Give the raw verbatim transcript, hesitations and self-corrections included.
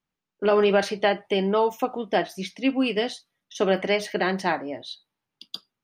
La universitat té nou facultats distribuïdes sobre tres grans àrees.